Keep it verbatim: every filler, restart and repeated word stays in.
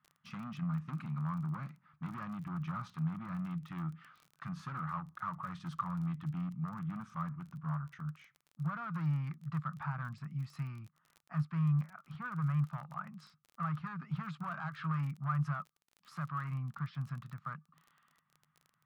change in my thinking along the way. Maybe I need to adjust, and maybe I need to consider how, how Christ is calling me to be more unified with the broader church. What are the different patterns that you see as being, here are the main fault lines? Like, here, here's what actually winds up separating Christians into different